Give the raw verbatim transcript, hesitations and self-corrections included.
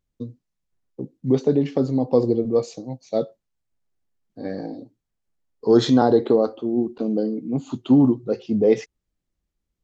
eu gostaria de fazer uma pós-graduação, sabe? É, hoje, na área que eu atuo também, no futuro, daqui dez